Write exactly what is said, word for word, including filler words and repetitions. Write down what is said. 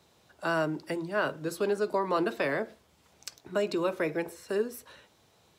Um, and yeah, this one is a Gourmand Affair by Dua Fragrances.